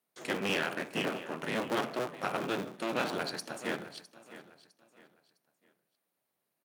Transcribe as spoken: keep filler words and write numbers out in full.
que unía Retiro con Río Cuarto, parando en todas las estaciones.